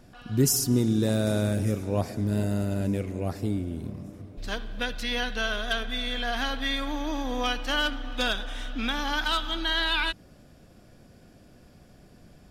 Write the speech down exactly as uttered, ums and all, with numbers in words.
بسم الله الرحمن الرحيم تبت يدا أبي لهب وتب ما أغنى عنه